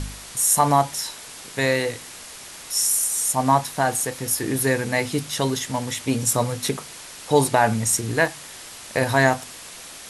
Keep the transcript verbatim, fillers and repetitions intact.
sanat ve sanat felsefesi üzerine hiç çalışmamış bir insanın çıkıp poz vermesiyle e, hayat